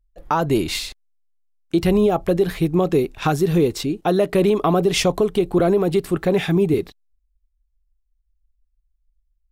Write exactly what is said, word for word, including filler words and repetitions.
আদেশ। এটা নিয়ে আপনাদের খিদমতে হাজির হয়েছি। আল্লাহ করিম আমাদের সকলকে কুরআনে মাজিদ ফুরকানে হামিদের